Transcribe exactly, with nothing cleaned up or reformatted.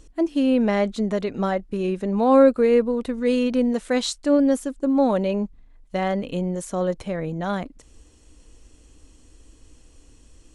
and he imagined that it might be even more agreeable to read in the fresh stillness of the morning than in the solitary night.